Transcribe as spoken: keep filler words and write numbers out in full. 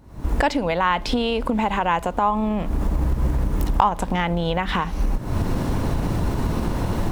ก็ถึงเวลาที่คุณแพทาราจะต้องออกจากงานนี้นะคะ